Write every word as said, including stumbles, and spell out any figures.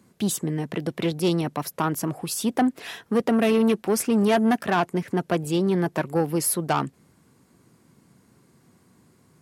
письменное предупреждение повстанцам-хуситам в этом районе после неоднократных нападений на торговые суда.